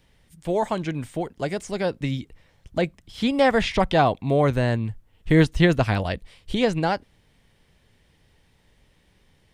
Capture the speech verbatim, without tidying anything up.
four hundred four. Like, let's look at the, like, he never struck out more than, here's, here's the highlight. He has not